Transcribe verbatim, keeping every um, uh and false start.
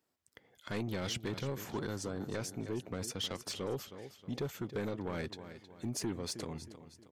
Ein Jahr später fuhr er seinen ersten Weltmeisterschaftslauf, wieder für Bernard White, in Silverstone.